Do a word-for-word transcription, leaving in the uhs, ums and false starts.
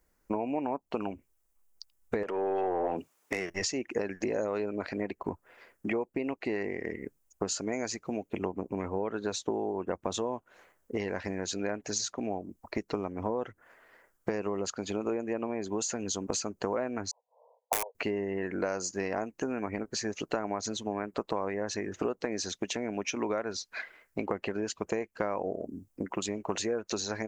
no monótono, pero eh, sí, el día de hoy es más genérico. Yo opino que, pues también así como que lo, lo mejor ya estuvo, ya pasó, eh, la generación de antes es como un poquito la mejor, pero las canciones de hoy en día no me disgustan y son bastante buenas. Que las de antes me imagino que se disfrutaban más en su momento, todavía se disfrutan y se escuchan en muchos lugares, en cualquier discoteca o inclusive en conciertos. Esa